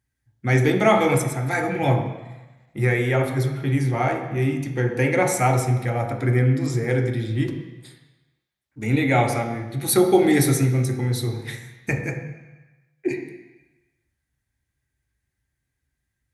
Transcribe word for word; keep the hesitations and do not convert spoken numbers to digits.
Mas bem bravão, assim, sabe? Vai, vamos logo. E aí ela fica super feliz, vai. E aí, tipo, é até engraçado, assim, porque ela tá aprendendo do zero a dirigir. Bem legal, sabe? Tipo o seu começo, assim, quando você começou.